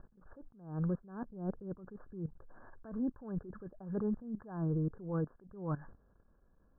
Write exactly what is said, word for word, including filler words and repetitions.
The sick man was not yet able to speak, but he pointed with evident anxiety towards the door.